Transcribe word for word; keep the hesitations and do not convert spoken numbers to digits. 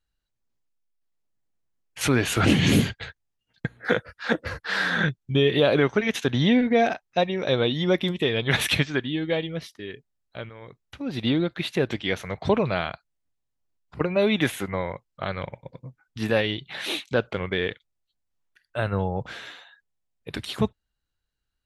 そうです、そうです。で、いや、でもこれがちょっと理由があり、まあ、言い訳みたいになりますけど、ちょっと理由がありまして、あの、当時留学してた時がそのコロナ、コロナウイルスの、あの、時代だったので、あの、えっと、帰国